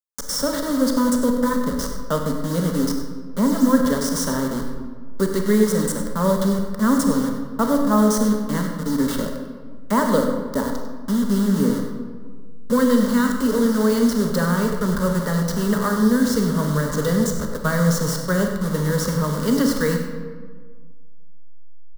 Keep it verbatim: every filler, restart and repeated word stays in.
socially responsible practice, healthy communities, and a more just society, with degrees in psychology, counseling, public policy, and leadership. Adler dot E D U. More than half the Illinoisans who died from COVID nineteen are nursing home residents, but the virus has spread through the nursing home industry